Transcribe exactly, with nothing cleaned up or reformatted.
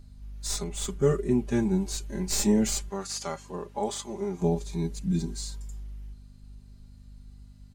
Some superintendents and senior support staff were also involved in its business.